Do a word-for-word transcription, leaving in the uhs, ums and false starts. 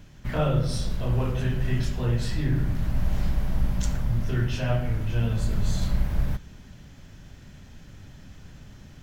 because of what t- takes place here in the third chapter of Genesis.